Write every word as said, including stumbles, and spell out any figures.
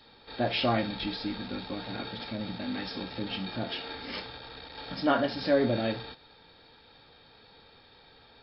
that shine that you see that those both have, just to kind of get that nice little finishing touch. It's not necessary, but I